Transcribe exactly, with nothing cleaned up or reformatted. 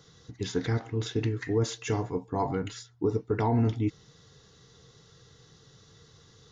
is the capital city of West Java Province, with a predominantly